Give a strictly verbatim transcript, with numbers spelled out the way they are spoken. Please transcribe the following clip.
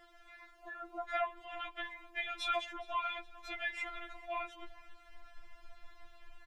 Look out for the ancestral lines to make sure that it complies with